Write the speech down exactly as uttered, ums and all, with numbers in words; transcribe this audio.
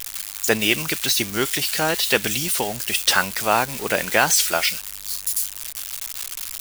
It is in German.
Daneben gibt es die Möglichkeit der Belieferung durch Tankwagen oder in Gasflaschen.